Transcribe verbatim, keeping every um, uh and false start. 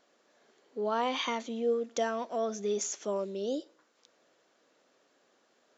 Why have you done all this for me?